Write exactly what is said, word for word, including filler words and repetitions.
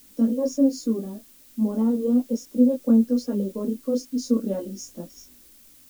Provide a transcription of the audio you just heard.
Tras la censura, Moravia escribe cuentos alegóricos y surrealistas.